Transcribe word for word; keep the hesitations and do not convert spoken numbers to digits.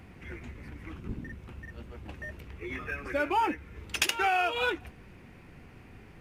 Stand by! Go!